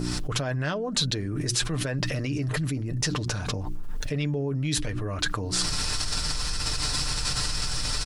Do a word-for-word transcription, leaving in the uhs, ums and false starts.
What I now want to do is to prevent any inconvenient tittle-tattle, any more newspaper articles.